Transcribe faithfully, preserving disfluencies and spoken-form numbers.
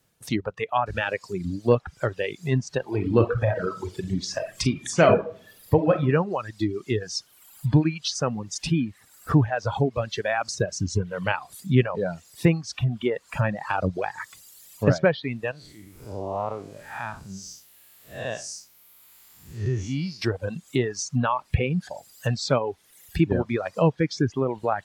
healthier, but they automatically look, or they instantly look better with the new set of teeth. So, but what you don't want to do is bleach someone's teeth who has a whole bunch of abscesses in their mouth. You know, yeah. things can get kind of out of whack, right. especially in dentistry. A lot of disease driven is not painful. And so people yeah. will be like, oh, fix this little black